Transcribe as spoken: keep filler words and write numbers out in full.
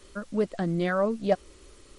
with a narrow yellow